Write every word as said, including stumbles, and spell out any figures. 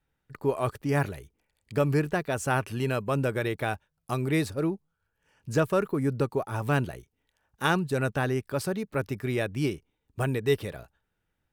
को अख्तियारलाई गम्भीरताका साथ लिन बन्द गरेका अंग्रेजहरू जफरको युद्धको आह्वानलाई आम जनताले कसरी प्रतिक्रिया दिए भन्ने देखेर